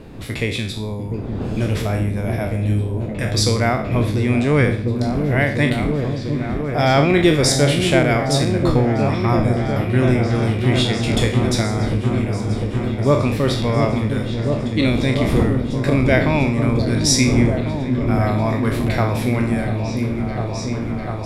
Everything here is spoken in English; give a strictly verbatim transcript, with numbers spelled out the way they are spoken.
Notifications will notify you that I have a new episode out. Hopefully you enjoy it. All right, thank you. Uh, I want to give a special shout out to Nicole Muhammad. I really, really appreciate you taking the time. You know, welcome. First of all, I want to, you know, thank you for coming back home. You know, it was good to see you um, all the way from California.